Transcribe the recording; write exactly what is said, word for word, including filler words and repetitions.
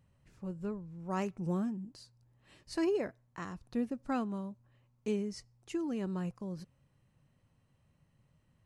for the right ones. So here, after the promo, is Julia Michaels.